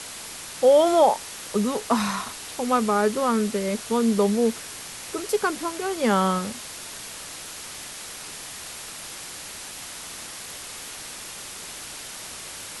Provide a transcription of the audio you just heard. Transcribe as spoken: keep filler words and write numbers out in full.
어머, 누, 아, 정말 말도 안 돼. 그건 너무 끔찍한 편견이야.